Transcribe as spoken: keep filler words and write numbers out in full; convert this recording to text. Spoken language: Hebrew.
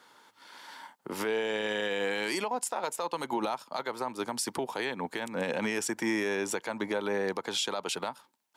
והיא לא רצתה, רצתה אותו מגולח, אגב זה גם סיפור חיינו, כן? אני עשיתי זקן בגלל בקשה של אבא שלך,